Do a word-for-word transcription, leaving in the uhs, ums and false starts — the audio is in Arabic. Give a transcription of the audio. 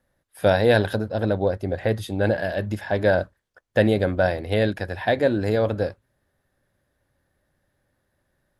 فهي اللي خدت اغلب وقتي، ما لحقتش ان انا اادي في حاجه تانية جنبها. يعني هي اللي كانت الحاجه اللي هي واخده.